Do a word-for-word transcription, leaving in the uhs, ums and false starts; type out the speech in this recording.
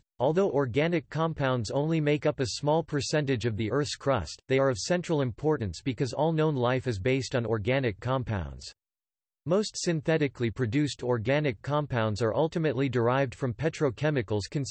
Although organic compounds only make up a small percentage of the Earth's crust, they are of central importance because all known life is based on organic compounds. Most synthetically produced organic compounds are ultimately derived from petrochemicals